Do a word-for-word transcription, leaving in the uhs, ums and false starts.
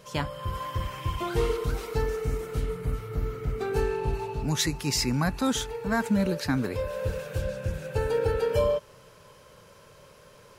Μουσική σήματος Δάφνη Αλεξανδρή.